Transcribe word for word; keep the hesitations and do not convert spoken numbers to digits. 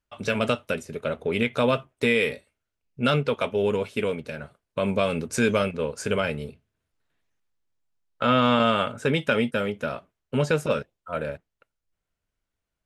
邪魔だったりするから、こう入れ替わって、なんとかボールを拾うみたいな。ワンバウンド、ツーバウンドする前に。ああ、それ見た見た見た。面白そうだね、あれ。